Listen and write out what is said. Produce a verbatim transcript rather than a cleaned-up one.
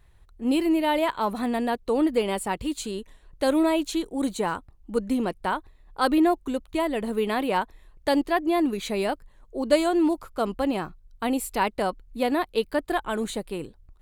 निरनिराळ्या आव्हानांना तोंड देण्यासाठीची तरुणाईची ऊर्जा, बुद्धिमत्ता, अभिनव क्लृप्त्या लढविणाऱ्या तंत्रज्ञानविषयक, उदयोन्मुख कंपन्या आणि स्टार्टअप यांना एकत्र आणू शकेल.